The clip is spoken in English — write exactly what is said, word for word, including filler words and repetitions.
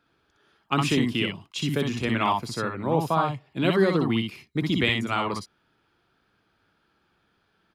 I'm Shane Keel, Chief Edutainment Officer of Enrollify, and every other week, Mickey Baines and I will